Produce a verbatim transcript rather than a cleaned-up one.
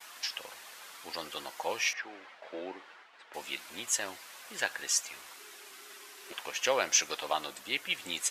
Czy to urządzono kościół, chór, spowiednicę i zakrystię. Pod kościołem przygotowano dwie piwnice